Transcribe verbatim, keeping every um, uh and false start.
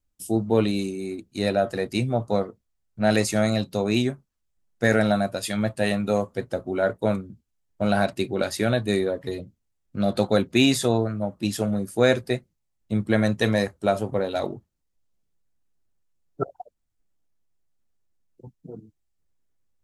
fútbol y, y el atletismo por una lesión en el tobillo, pero en la natación me está yendo espectacular con, con las articulaciones debido a que no toco el piso, no piso muy fuerte, simplemente me desplazo por el agua.